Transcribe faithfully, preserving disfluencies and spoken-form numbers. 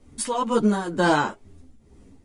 slobodna da